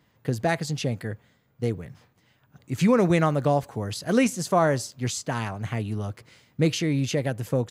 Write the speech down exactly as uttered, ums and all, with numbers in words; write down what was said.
because Backus and Schenker, they win. If you want to win on the golf course, at least as far as your style and how you look, make sure you check out the folks